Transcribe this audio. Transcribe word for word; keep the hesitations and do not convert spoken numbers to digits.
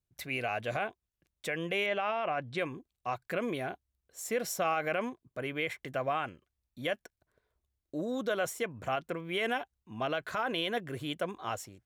ध्वीराजः चण्डेलाराज्यम् आक्रम्य सिर्सागरं परिवेष्टितवान्, यत् ऊदलस्य भ्रातृव्येन मलखानेन गृहीतम् आसीत्।